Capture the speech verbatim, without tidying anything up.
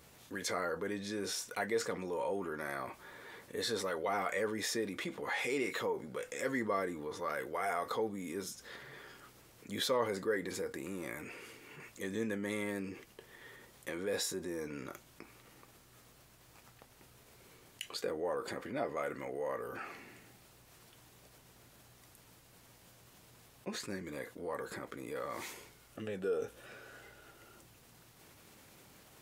retire, but it just, I guess I'm a little older now. It's just like, wow, every city, people hated Kobe, but everybody was like, wow, Kobe is, you saw his greatness at the end. And then the man invested in, what's that water company? Not Vitamin Water. What's the name of that water company, y'all? I mean, the,